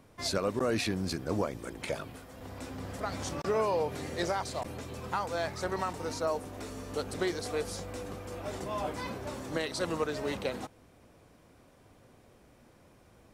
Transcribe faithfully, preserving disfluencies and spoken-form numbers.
Celebrations in the Wainman camp. Franks drove his ass off. Out there, it's every man for themselves, but to beat the Smiths makes everybody's weekend.